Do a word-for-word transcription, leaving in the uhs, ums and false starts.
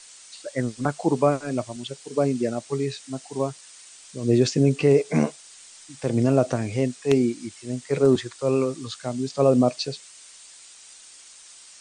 en una curva, en la famosa curva de Indianápolis, una curva donde ellos tienen que, terminan la tangente y, y tienen que reducir todos los, los cambios, todas las marchas.